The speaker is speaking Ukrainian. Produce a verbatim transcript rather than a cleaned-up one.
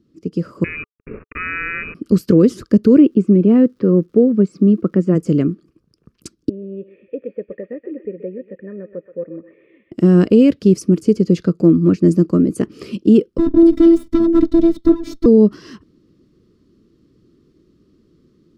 таких устройств, которые измеряют по восьми показателям. И эти все показатели передаются к нам на платформу. эйр киев смарт сити точка ком можно ознакомиться. И уникальность лаборатории в том, что